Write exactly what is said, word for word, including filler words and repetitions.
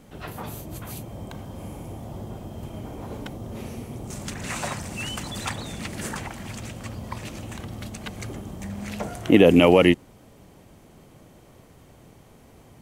He doesn't know what he